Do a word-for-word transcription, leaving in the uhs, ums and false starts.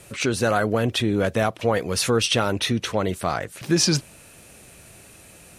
scriptures that I went to at that point was First John two twenty-five. This is